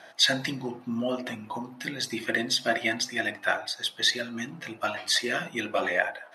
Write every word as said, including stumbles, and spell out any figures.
S'han tingut molt en compte les diferents variants dialectals, especialment el valencià i el balear.